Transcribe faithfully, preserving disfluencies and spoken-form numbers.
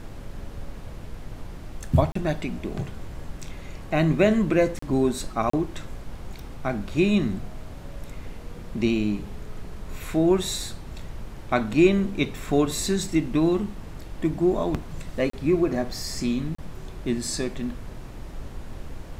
automatic door. And when breath goes out, again the force, again it forces the door to go out. Like you would have seen in certain